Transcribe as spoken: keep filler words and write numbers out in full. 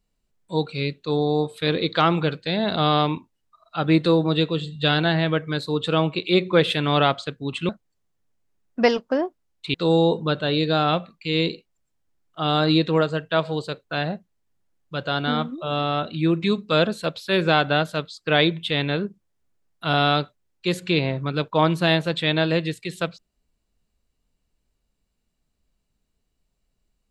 Okay, तो फिर एक काम करते हैं। अम, अभी तो मुझे कुछ जाना है, बट मैं सोच रहा हूँ कि एक क्वेश्चन और आपसे पूछ लूँ। बिल्कुल। ठीक, तो बताइएगा आप कि अ, ये थोड़ा सा टफ हो सकता है बताना। हम्म। आप यूट्यूब पर सबसे ज़्यादा सब्सक्राइब चैनल अ, किसके हैं, मतलब कौन सा ऐसा चैनल है जिसकी सब